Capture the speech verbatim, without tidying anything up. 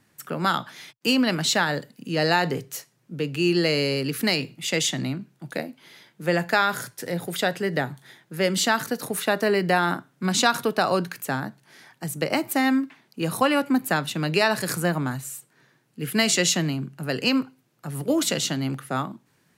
כלומר, אם למשל ילדת בגיל לפני שש שנים, אוקיי? ולקחת חופשת לידה, והמשכת את חופשת הלידה, משכת אותה עוד קצת, אז בעצם יכול להיות מצב שמגיע לך החזר מס לפני שש שנים, אבל אם עברו שש שנים כבר,